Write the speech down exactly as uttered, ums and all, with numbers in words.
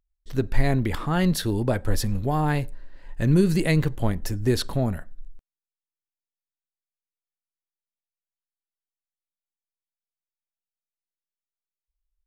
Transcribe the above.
to the Pan Behind tool by pressing Y, and move the anchor point to this corner.